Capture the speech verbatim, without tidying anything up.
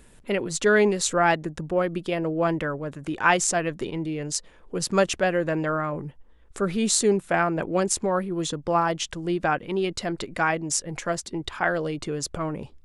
and it was during this ride that the boy began to wonder whether the eyesight of the Indians was much better than their own, for he soon found that once more he was obliged to leave out any attempt at guidance and trust entirely to his pony.